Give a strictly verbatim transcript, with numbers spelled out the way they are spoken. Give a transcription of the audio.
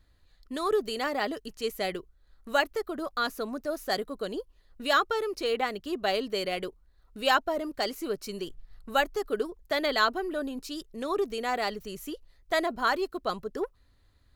నూరు దీనారాలూ ఇచ్చేశాడు. వర్తకుడు ఆ సొమ్ముతో సరుకు కొని, వ్యాపారం చేయడానికి బయలుదేరాడు. వ్యాపారం కలిసి వచ్చింది. వర్తకుడు తన లాభంలోనించి నూరు దీనారాలు తీసి తన భార్యకు పంపుతూ